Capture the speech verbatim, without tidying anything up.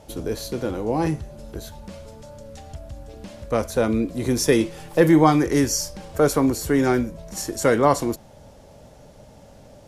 So this, I don't know why, this, but um, you can see everyone is, first one was three nine, sorry, last one was